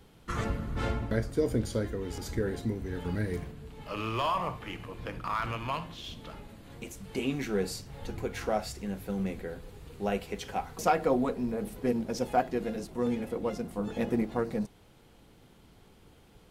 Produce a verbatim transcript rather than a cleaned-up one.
I still think Psycho is the scariest movie ever made. A lot of people think I'm a monster. It's dangerous to put trust in a filmmaker like Hitchcock. Psycho wouldn't have been as effective and as brilliant if it wasn't for Anthony Perkins.